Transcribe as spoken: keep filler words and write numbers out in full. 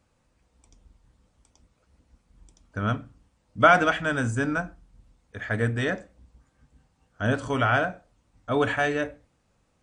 تمام. بعد ما احنا نزلنا الحاجات ديت هندخل على اول حاجه